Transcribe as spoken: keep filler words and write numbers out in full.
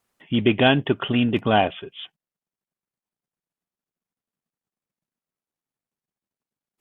He began to clean the glasses.